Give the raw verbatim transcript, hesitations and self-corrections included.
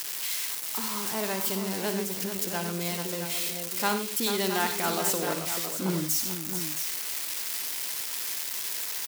Oh, är det verkligen nödvändigt att det där något mer? Eller kan tiden läka alla sår? Mm. Mm.